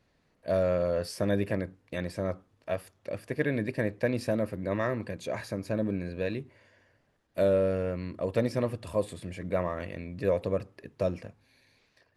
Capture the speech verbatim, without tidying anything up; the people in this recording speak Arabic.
آه، السنة دي كانت يعني سنة أفت- أفتكر إن دي كانت تاني سنة في الجامعة، ما كانتش أحسن سنة بالنسبة لي. آم، أو تاني سنة في التخصص مش الجامعة، يعني دي تعتبر التالتة.